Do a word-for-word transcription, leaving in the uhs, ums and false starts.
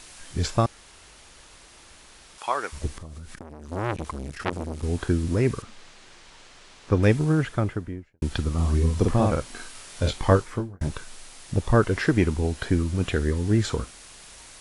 is thought part of the product logically attributable to labor. The laborer's contribution to the value of the product, as part from rent, the part attributable to material resource.